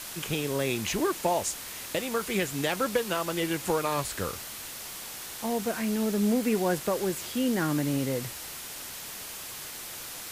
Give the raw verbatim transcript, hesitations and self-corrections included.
Kane Lane. True or false? Eddie Murphy has never been nominated for an Oscar. Oh, but I know the movie was, but was he nominated?